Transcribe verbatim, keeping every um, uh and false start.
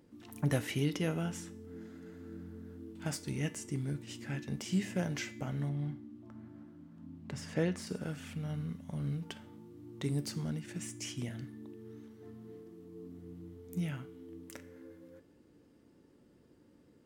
und da fehlt dir was, hast du jetzt die Möglichkeit, in tiefer Entspannung das Feld zu öffnen und Dinge zu manifestieren. Ja.